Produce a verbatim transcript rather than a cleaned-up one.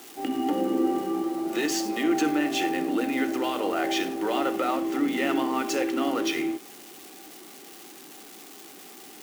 This new dimension in linear throttle action brought about through Yamaha technology